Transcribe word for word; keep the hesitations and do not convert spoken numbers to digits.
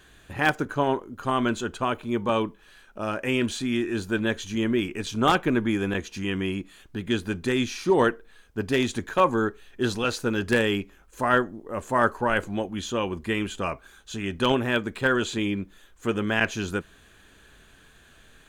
Half the com- comments are talking about uh, A M C is the next G M E. It's not going to be the next G M E because the days short, the days to cover is less than a day, far a far cry from what we saw with GameStop. So you don't have the kerosene for the matches that